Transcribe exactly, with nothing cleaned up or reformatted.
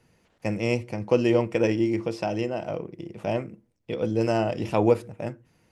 كان ايه، كان كل يوم كده يجي يخش علينا او ي- فاهم، يقول لنا يخوفنا، فاهم.